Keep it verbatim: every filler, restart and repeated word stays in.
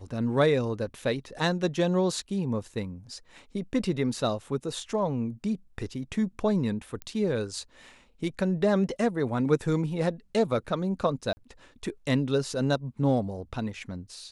and railed at fate and the general scheme of things. He pitied himself with a strong, deep pity too poignant for tears. He condemned everyone with whom he had ever come in contact to endless and abnormal punishments.